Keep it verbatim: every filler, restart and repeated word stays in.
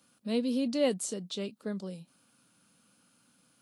"Maybe he did," said Jake grimly.